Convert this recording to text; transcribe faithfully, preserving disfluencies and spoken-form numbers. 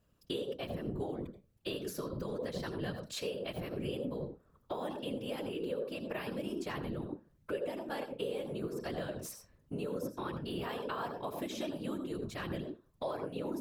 एक F M gold, एक सौ दो दशमलव छह F M rainbow, all India radio के प्राइमरी चैनलों, ट्विटर पर air news alerts, news on A I R official YouTube channel और न्यूज